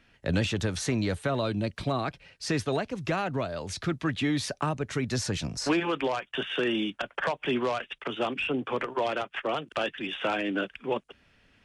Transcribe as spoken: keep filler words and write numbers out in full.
Initiative Senior Fellow Nick Clark says the lack of guardrails could produce arbitrary decisions. We would like to see a property rights presumption, put it right up front, basically saying that what